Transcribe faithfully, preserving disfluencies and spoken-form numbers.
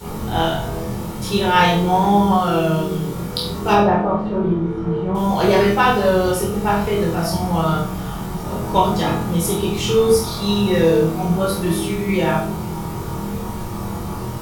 euh, tiraillement, euh, pas d'accord sur les décisions. Il n'y avait pas de, c'était pas fait de façon euh, cordiale, mais c'est quelque chose qui, euh, on bosse dessus. Il y a